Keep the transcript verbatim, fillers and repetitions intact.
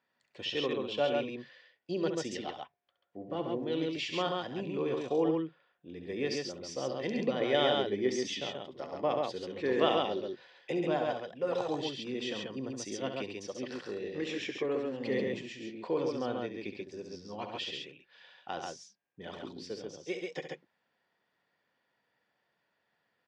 קשה לו למשל עם אמא צעירה. הוא בא ואומר לי, תשמע, אני לא יכול לגייס למשרד, אין לי בעיה לגייס אישה, תודה רבה, בסדר טובה, אבל אין לי בעיה, לא יכול שתהיה שם אמא צעירה, כי אני צריך מישהו שכל הזמן, כן, מישהו שכל הזמן, זה נורא קשה שלי. אז, מאה אחוז, בסדר.